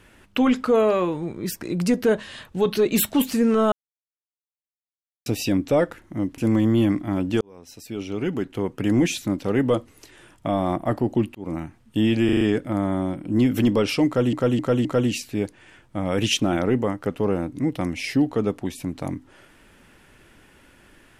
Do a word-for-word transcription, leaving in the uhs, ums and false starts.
только где-то вот искусственно... Совсем так. Если мы имеем дело со свежей рыбой, то преимущественно это рыба аквакультурная или в небольшом количестве речная рыба, которая, ну, там, щука, допустим, там,